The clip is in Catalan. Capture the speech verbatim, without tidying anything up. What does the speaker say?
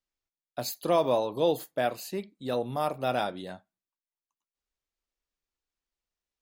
Es troba al Golf Pèrsic i al Mar d'Aràbia.